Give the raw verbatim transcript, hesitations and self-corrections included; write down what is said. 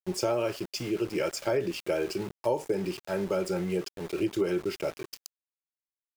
und zahlreiche Tiere, die als heilig galten, aufwendig einbalsamiert und rituell bestattet.